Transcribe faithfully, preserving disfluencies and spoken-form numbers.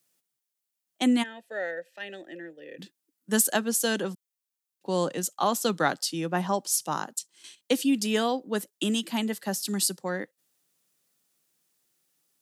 And now for our final interlude. This episode of Equal is also brought to you by HelpSpot. If you deal with any kind of customer support,